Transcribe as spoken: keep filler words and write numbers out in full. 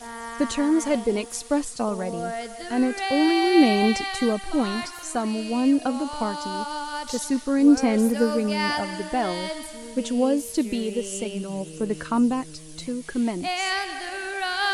The terms had been expressed already, and it only remained to appoint some one of the party to superintend the ringing of the bell, which was to be the signal for the combat to commence.